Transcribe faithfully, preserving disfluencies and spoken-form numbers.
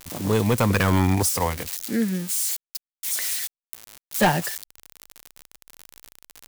Мы, мы там прям устроили. Угу. Так.